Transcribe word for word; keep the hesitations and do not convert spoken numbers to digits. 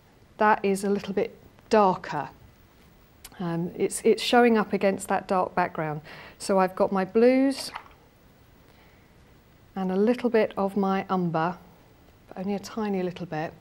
that is a little bit darker. Um, it's, it's showing up against that dark background. So I've got my blues and a little bit of my umber, but only a tiny little bit.